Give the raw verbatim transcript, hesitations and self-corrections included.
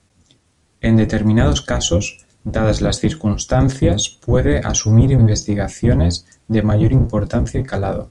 En determinados casos, dadas las circunstancias, puede asumir investigaciones de mayor importancia y calado.